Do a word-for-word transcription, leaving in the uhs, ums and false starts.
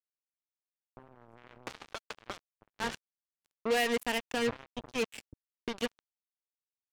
Ouais, mais ça reste quand même compliqué. C'est dur.